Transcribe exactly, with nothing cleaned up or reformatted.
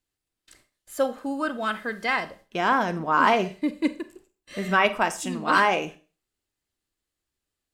So who would want her dead? Yeah, and why? Is my question. Why?